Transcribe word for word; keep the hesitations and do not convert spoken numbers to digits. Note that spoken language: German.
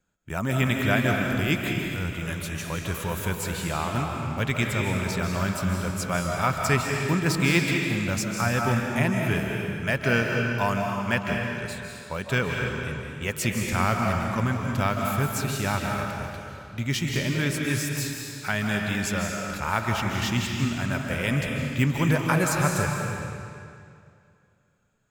Wir haben ja hier eine kleine Rubrik, die nennt sich heute vor vierzig Jahren. Heute geht es aber um das Jahr neunzehnhundertzweiundachtzig und es geht um das Album Anvil, Metal on Metal, das heute oder in den jetzigen Tagen, in den kommenden Tagen vierzig Jahre alt wird. Die Geschichte Anvils ist eine dieser tragischen Geschichten einer Band, die im Grunde alles hatte.